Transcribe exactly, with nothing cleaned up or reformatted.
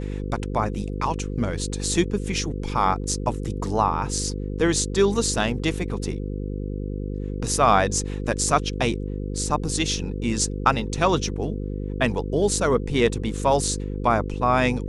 but by the outermost superficial parts of the glass, there is still the same difficulty. Besides that such a supposition is unintelligible, and will also appear to be false by applying